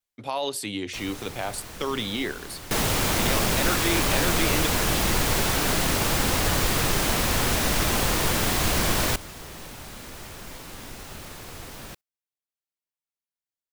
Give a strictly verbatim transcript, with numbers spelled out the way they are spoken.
policy issue for the past thirty years. You know, energy, energy independence.